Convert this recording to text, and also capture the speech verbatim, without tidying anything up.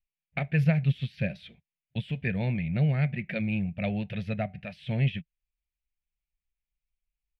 Apesar do sucesso, o Super-Homem não abre caminho para outras adaptações de